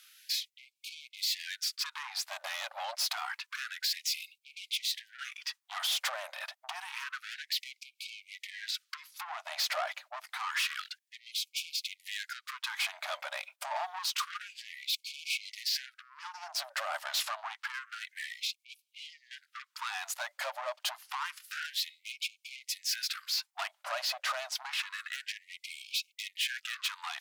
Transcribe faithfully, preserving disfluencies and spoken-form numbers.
Today's the day it won't start. Panic sets in. It's just too late. You're stranded. Get ahead of unexpected key repairs before they strike with CarShield, the most trusted vehicle protection company. For almost twenty years, CarShield has saved millions of drivers from repair nightmares. Plans that cover up to five thousand major parts and systems, like pricey transmission and engine repairs, and check engine light